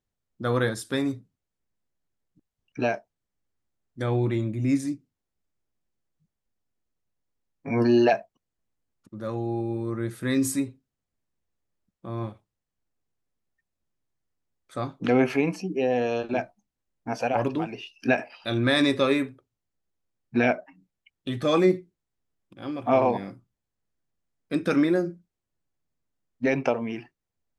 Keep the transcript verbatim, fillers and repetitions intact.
دوري اسباني؟ لا. دوري انجليزي؟ لا. دوري فرنسي؟ اه. صح. دوري فرنسي، آه لا. انا سرحت، برضو. معلش، لا. الماني طيب؟ لا. ايطالي؟ يا عم ارحمني يا اه. عم. انتر ميلان؟ ده انتر ميلان.